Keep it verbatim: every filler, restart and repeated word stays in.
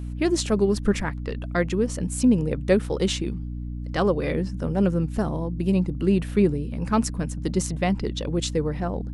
Here the struggle was protracted, arduous, and seemingly of doubtful issue, the Delawares, though none of them fell, beginning to bleed freely in consequence of the disadvantage at which they were held.